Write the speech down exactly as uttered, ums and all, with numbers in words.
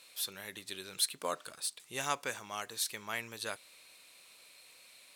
सुना है DJ rhythms की पॉडकास्ट। यहाँ पे हम आर्टिस्ट के माइंड में जा